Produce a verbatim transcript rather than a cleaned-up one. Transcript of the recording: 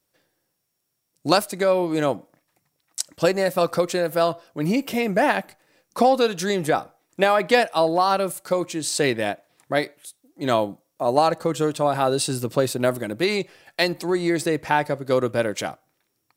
left to go, you know, played in the N F L, coached in the N F L. When he came back, called it a dream job. Now, I get a lot of coaches say that, right? You know, a lot of coaches are talking about how this is the place they're never going to be, and three years they pack up and go to a better job.